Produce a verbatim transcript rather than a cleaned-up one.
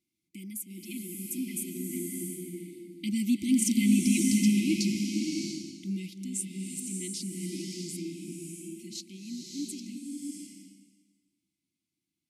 Dennis wollte ihr Leben zum Besseren wenden. Aber wie bringst du deine Idee unter die Leute? Du möchtest, dass die Menschen deine Idee sehen, verstehen und sich